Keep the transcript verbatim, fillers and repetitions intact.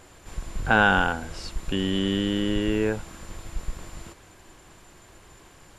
Inspire.